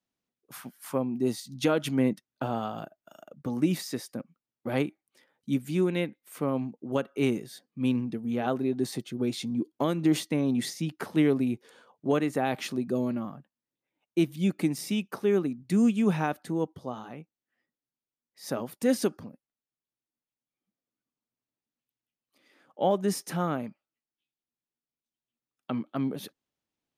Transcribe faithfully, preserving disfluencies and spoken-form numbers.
f- from this judgment uh, belief system, right? You're viewing it from what is, meaning the reality of the situation. You understand, you see clearly what is actually going on. If you can see clearly, do you have to apply self-discipline? All this time, I'm, I'm